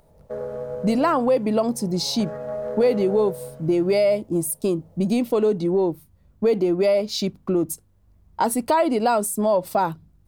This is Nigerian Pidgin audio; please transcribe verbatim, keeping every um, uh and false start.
the lamb wey belong to the sheep wey the wolf dey wear im skin begin follow the wolf wey dey wear sheep cloth as e carry the lamb small far.